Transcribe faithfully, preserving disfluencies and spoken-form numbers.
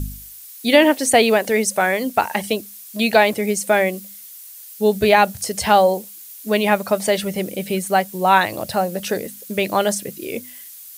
you don't have to say you went through his phone, but I think you going through his phone will be able to tell when you have a conversation with him if he's like lying or telling the truth and being honest with you.